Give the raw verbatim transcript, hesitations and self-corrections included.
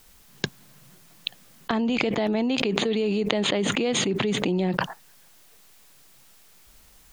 Handik eta hemendik itzuri egiten zaizkie zipriztinak.